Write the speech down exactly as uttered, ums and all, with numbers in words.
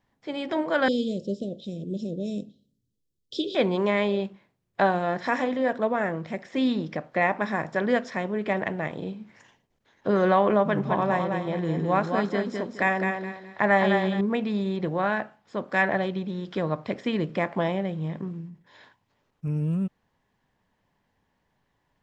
ทีนี้ตุ้มก็เลยอยากจะสอบถามน่ะค่ะว่าคิดเห็นยังไงเอ่อถ้าให้เลือกระหว่างแท็กซี่กับ Grab อะค่ะจะเลือกใช้บริการอันไหนเออแล้วแล้วเป็นเพราะอะไรอะไรเงี้ยหรือว่าเคยเจอประสบการณ์อะไรไม่ดีหรือว่าประสบการณ์อะไรดีๆเกี่ยวกับแท็กซี่หรือ Grab ไหมอะไรเงี้ยอืมอืม